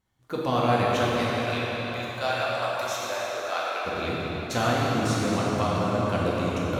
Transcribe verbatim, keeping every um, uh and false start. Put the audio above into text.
മിക്കപ്പാറ രക്ഷാകേന്ദ്രങ്ങളിൽ പിൽക്കാല മധ്യശിലായുഗ കാലഘട്ടത്തിലെ ചായം പൂശിയ മൺപാത്രങ്ങൾ കണ്ടെത്തിയിട്ടുണ്ട്.